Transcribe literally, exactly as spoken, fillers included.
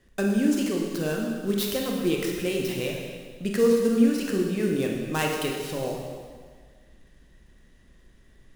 A musical term which cannot be explained here, because the musical union might get sore.